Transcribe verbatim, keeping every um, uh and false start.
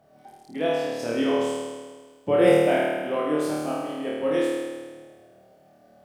Gracias a Dios por esta gloriosa familia, por eso